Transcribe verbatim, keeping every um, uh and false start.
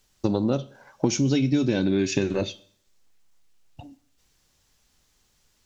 zamanlar. Hoşumuza gidiyordu yani böyle şeyler.